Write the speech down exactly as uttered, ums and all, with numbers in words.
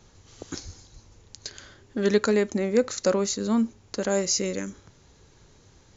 великолепный век второй сезон вторая серия